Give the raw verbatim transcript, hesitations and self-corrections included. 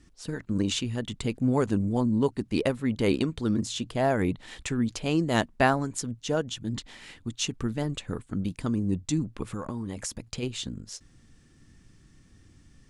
Certainly she had to take more than one look at the everyday implements she carried to retain that balance of judgment which should prevent her from becoming the dupe of her own expectations.